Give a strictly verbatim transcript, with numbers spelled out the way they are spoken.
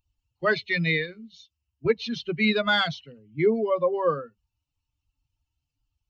Question is, which is to be the master, you or the Word?